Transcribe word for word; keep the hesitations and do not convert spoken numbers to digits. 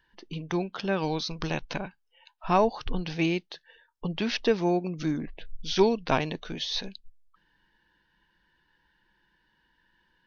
in dunkle Rosenblätter, haucht und weht und Düfte Wogen wühlt, so deine Küsse.